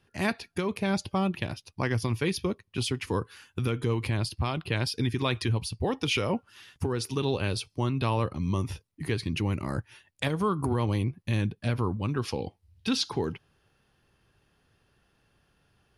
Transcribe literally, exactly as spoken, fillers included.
at GoCast Podcast. Like us on Facebook, just search for the GoCast Podcast. And if you'd like to help support the show for as little as one dollar a month, you guys can join our ever-growing and ever-wonderful Discord.